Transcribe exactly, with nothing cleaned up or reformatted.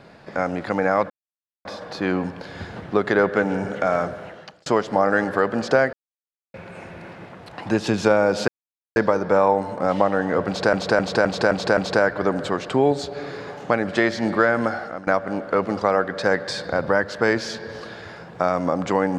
Um, you're coming out to look at open uh, source monitoring for OpenStack. This is uh, Saved by the Bell, uh, monitoring OpenStack, stand, stand, stand, stand, stack with open source tools. My name is Jason Grimm. I'm an open, open cloud architect at Rackspace. Um, I'm joined